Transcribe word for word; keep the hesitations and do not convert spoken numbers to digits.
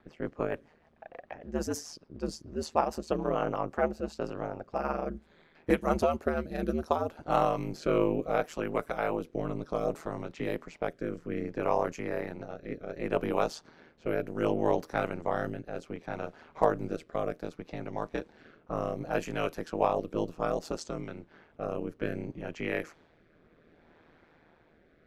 throughput. Does this does this file system run on premises? Does it run in the cloud? It runs on-prem and in the cloud. Um, so actually, Weka I O was born in the cloud from a G A perspective. We did all our G A in uh, A W S. So we had a real-world kind of environment as we kind of hardened this product as we came to market. Um, as you know, it takes a while to build a file system, and uh, we've been you know, G A